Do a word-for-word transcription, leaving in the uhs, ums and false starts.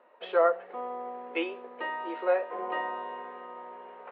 sharp, B, E flat.